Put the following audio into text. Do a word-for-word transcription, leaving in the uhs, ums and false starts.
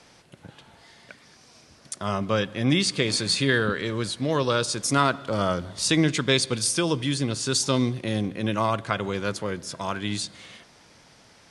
Uh, but in these cases here, it was more or less, it's not uh, signature-based, but it's still abusing a system in, in an odd kind of way. That's why it's oddities.